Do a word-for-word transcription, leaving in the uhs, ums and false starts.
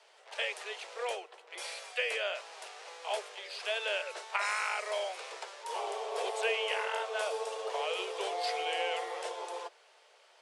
Täglich Brot, ich stehe auf die Stelle, Paarung, Ozeane, kalt und schwer.